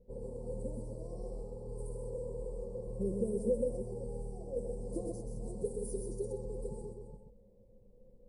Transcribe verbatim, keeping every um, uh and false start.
Here goes the